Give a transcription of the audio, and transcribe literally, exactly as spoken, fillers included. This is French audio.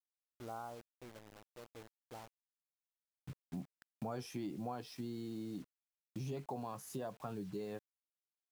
Moi, je suis, moi, je suis, j'ai commencé à apprendre le dev